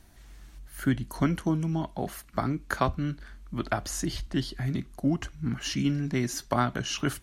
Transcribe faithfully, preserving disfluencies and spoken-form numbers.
Für die Kontonummer auf Bankkarten wird absichtlich eine gut maschinenlesbare Schrift